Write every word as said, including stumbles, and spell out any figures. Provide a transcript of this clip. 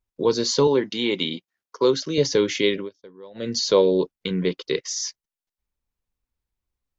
was a solar deity closely associated with the Roman Sol Invictus.